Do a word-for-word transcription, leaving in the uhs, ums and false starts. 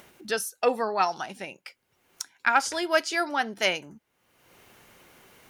just overwhelm, I think. Ashley, what's your one thing?